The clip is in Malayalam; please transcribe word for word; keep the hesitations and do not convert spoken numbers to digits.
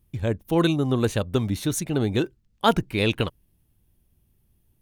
ഹെഡ്ഫോണിൽ നിന്നുള്ള ശബ്ദം വിശ്വസിക്കണമെങ്കിൽ അത് കേൾക്കണം.